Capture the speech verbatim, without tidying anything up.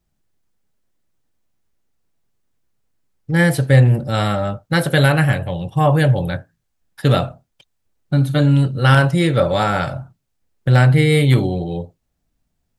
น่าจะเป็นเอ่อน่าจะเป็นร้านอาหารของพ่อเพื่อนผมนะคือแบบมันจะเป็นร้านที่แบบว่าเป็นร้านที่อยู่